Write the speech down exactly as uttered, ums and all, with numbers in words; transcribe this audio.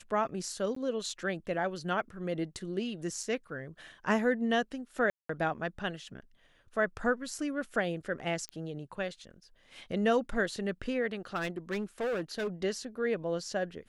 brought me so little strength that I was not permitted to leave the sick room, I heard nothing further about my punishment, for I purposely refrained from asking any questions, and no person appeared inclined to bring forward so disagreeable a subject.